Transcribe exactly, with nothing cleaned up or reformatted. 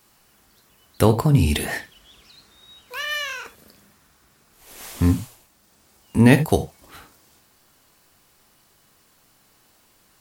どこにいる？ん？猫？